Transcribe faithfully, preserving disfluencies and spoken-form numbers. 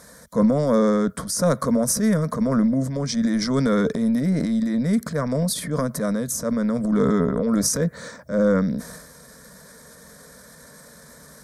comment euh, tout ça a commencé, hein, comment le mouvement Gilets jaunes euh, est né, et il est né clairement sur Internet, ça maintenant vous le, on le sait. Euh,